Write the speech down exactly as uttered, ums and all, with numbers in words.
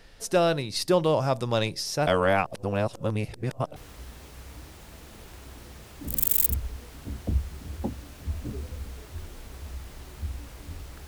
it's done and you still don't have the money, set around.